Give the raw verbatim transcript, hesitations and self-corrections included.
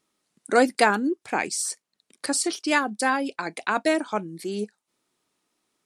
Roedd gan Price cysylltiadau ag Aberhonddu.